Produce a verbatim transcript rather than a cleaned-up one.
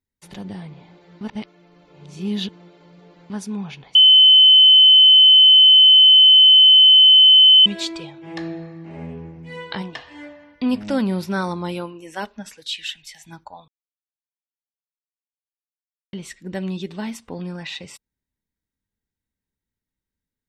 страдания. Где же возможность? В мечте. О ней. Никто не узнал о моем внезапно случившемся знакомстве. Когда мне едва исполнилось шесть.